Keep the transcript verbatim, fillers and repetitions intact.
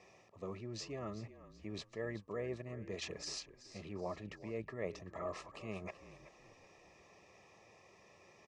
Although he was young, he was very brave and ambitious, and he wanted to be a great and powerful king.